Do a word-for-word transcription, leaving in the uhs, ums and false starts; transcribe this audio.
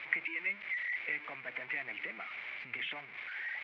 que tienen eh, competencia en el tema, que son